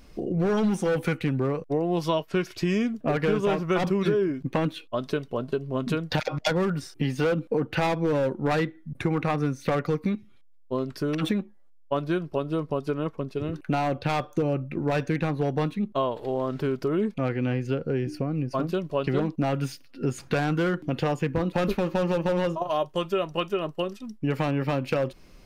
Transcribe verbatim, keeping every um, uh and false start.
We're almost level fifteen, bro. We're almost level fifteen? Okay, it feels like it's been two days. Punch. Punching, punching, punching. Tap backwards, he said. Or tap uh, right two more times and start clicking. One, two. Punching. Punching, punching, punching her, punching her. Now tap the right three times while punching. Oh, one, two, three. Okay, now he's uh, he's fine. He's punching, fine. punching. Now just uh, stand there until I say punch. Punch, punch, punch, punch, punch. Oh, I'm punching, I'm punching, I'm punching. You're fine, you're fine. Chill.